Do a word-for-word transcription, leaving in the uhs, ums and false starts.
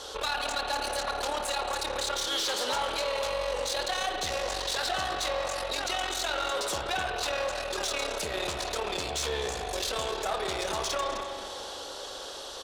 把你们当你在把裤子要挂起背上是上层老爷，下站街下山街，林间下楼坐标界，有晴天有你去，挥手告别好兄。